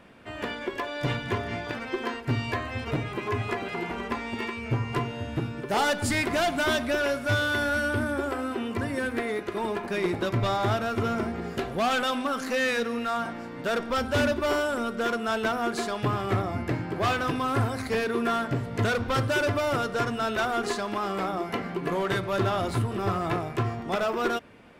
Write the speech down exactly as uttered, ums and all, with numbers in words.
दाची गदा गर्दम दियवी को कई दपारद वाड़म खैरुना दर पदर बदर नलाल शमा वाड़म खैरुना दर पदर बदर नलाल शमा रोड़े बला सुना मरवर